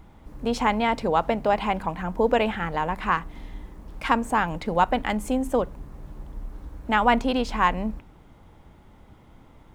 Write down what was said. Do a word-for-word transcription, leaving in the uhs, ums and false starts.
ดิฉันเนี่ยถือว่าเป็นตัวแทนของทางผู้บริหารแล้วล่ะค่ะคำสั่งถือว่าเป็นอันสิ้นสุดณวันที่ดิฉัน